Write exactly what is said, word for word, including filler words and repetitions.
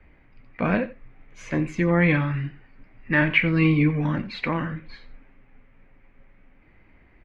But since you are young, naturally you want storms.